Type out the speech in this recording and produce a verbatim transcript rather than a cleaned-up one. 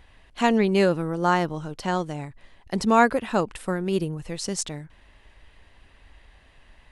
Henry knew of a reliable hotel there, and Margaret hoped for a meeting with her sister.